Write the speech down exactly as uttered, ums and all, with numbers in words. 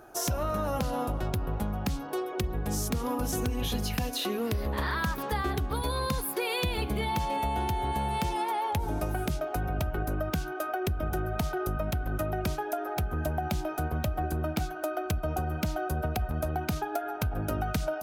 Снова, снова слышать хочу. Автобус нигде.